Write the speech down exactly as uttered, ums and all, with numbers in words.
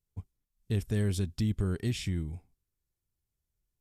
if there's a deeper issue